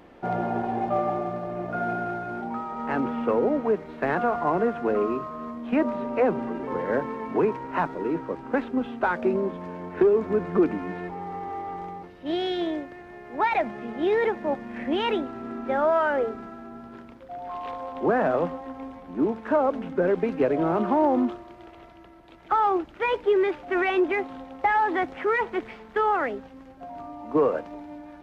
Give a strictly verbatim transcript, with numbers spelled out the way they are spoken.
And so, with Santa on his way, kids everywhere wait happily for Christmas stockings filled with goodies. Gee, what a beautiful, pretty story. Well, you cubs better be getting on home. Oh, thank you, Mister Ranger. That was a terrific story. Good.